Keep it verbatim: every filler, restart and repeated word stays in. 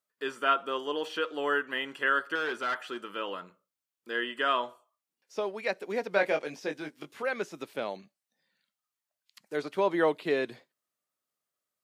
is that the little shitlord main character is actually the villain. There you go. So we got to, we have to back up and say the, the premise of the film. There's a twelve-year-old kid